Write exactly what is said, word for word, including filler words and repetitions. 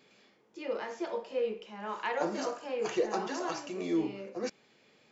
dude I say okay you cannot I don't say okay you cannot then what do you need to say